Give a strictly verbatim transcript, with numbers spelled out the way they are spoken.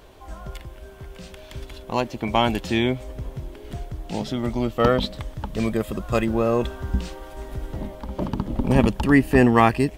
I like to combine the two. We'll super glue first, then we'll go for the putty weld. We have a three fin rocket.